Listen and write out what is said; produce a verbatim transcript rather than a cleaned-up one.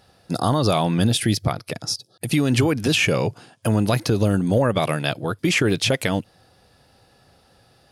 an Anazao Ministries podcast. If you enjoyed this show and would like to learn more about our network, be sure to check out